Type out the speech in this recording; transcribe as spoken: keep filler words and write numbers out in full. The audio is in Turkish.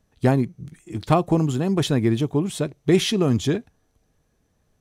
Yani ta konumuzun en başına gelecek olursak beş yıl önce